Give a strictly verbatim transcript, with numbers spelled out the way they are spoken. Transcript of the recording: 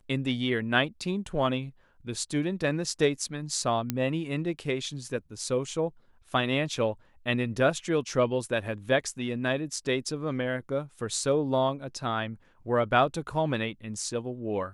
In the year nineteen twenty, The Student and the Statesman saw many indications that the social, financial, and industrial troubles that had vexed the United States of America for so long a time were about to culminate in civil war.